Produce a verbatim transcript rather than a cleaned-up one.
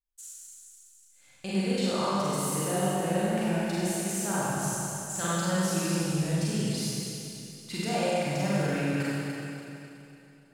Individual artists develop their own characteristic styles, sometimes using new motifs. Today, contemporary